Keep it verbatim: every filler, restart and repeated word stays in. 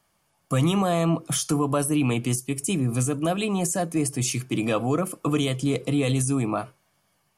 Понимаем, что в обозримой перспективе возобновление соответствующих переговоров вряд ли реализуемо.